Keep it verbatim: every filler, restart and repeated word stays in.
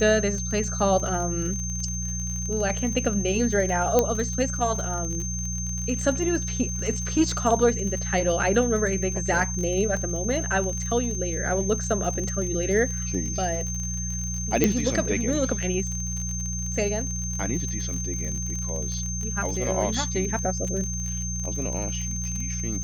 Alaska. There's this place called um ooh, I can't think of names right now. Oh, oh there's a place called um it's something to do with pe- it's peach cobblers in the title. I don't remember the exact name at the moment. I will tell you later. I will look some up and tell you later. Please. But I need if to you do look some up digging. If you really look up any say it again. I need to do some digging because you have I was to. Gonna ask you have to. You have to have something. I was gonna ask you. Do you think